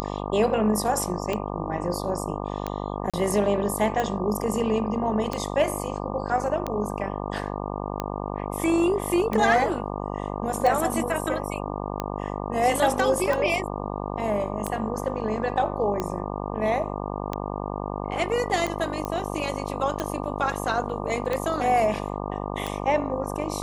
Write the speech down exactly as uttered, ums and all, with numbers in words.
Eu, pelo menos, sou assim, não sei tu, mas eu sou assim. Às vezes eu lembro de certas músicas e lembro de momento específico por causa da música. Sim, sim, claro. Né? Uma, Dá uma sensação música, assim, né? de nostalgia mesmo. É, essa música me lembra tal coisa, né? É verdade, eu também sou assim. A gente volta assim pro passado, é impressionante. É, é música e